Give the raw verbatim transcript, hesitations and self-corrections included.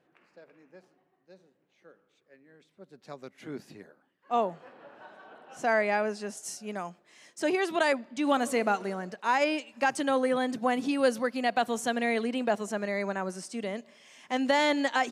Stephanie, this, this is church, and you're supposed to tell the truth here. Oh, sorry, I was just, you know. So here's what I do want to say about Leland. I got to know Leland when he was working at Bethel Seminary, leading Bethel Seminary when I was a student. And then uh,